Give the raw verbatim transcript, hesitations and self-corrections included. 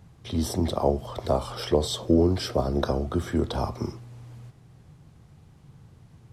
schließend auch nach Schloss Hohenschwangau geführt haben.